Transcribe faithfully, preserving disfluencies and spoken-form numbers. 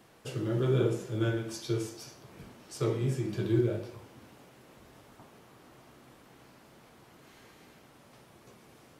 Remember this, and then it's just so easy to do that.